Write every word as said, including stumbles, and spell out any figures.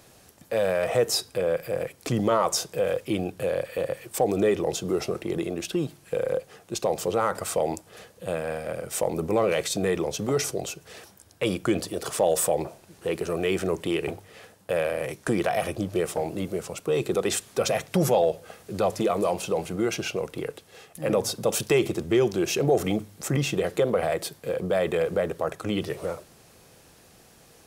uh, het uh, uh, klimaat uh, in, uh, uh, van de Nederlandse beursgenoteerde industrie. Uh, de stand van zaken van, uh, van de belangrijkste Nederlandse beursfondsen. En je kunt in het geval van zeker zo'n nevennotering, uh, kun je daar eigenlijk niet meer van, niet meer van spreken. Dat is, dat is eigenlijk toeval dat die aan de Amsterdamse beurs is genoteerd. Ja. En dat, dat vertekent het beeld dus. En bovendien verlies je de herkenbaarheid uh, bij, de, bij de particulier. Die denkt, nou,